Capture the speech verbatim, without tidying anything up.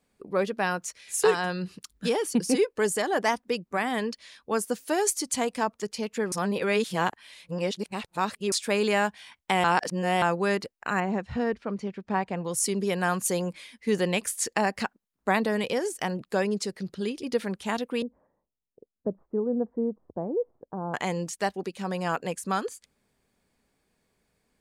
wrote about Soup. Um, yes, Soup. Brazella, that big brand, was the first to take up the Tetra Australia. And word I have heard from Tetra Pak, and will soon be announcing who the next uh, brand owner is, and going into a completely different category, but still in the food space. Uh, and that will be coming out next month.